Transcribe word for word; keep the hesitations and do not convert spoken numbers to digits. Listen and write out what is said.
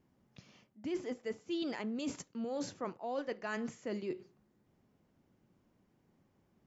This is the scene I missed most from all the guns salute.